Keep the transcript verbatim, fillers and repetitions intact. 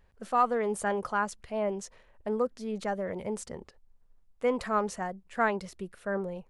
The father and son clasped hands and looked at each other an instant. Then Tom said, trying to speak firmly,